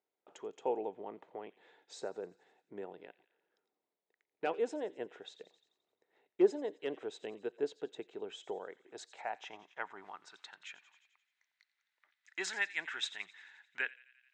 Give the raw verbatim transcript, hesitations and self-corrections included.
to a total of one point seven million. Now, isn't it interesting? Isn't it interesting that this particular story is catching everyone's attention? Isn't it interesting that